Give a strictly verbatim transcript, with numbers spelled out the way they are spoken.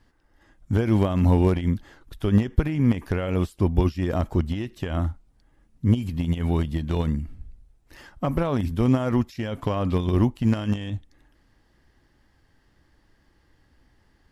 Veru vám hovorím, kto nepríjme kráľovstvo Božie ako dieťa, nikdy nevojde doň. A bral ich do náručia, kládol ruky na ne